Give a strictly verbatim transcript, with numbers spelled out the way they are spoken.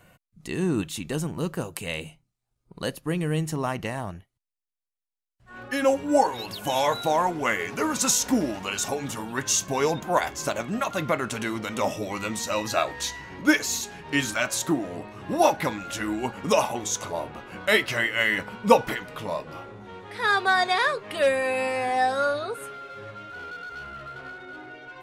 Dude, she doesn't look okay. Let's bring her in to lie down. In a world far, far away, there is a school that is home to rich, spoiled brats that have nothing better to do than to whore themselves out. This is that school. Welcome to the Host Club, aka the Pimp Club. Come on out, girls!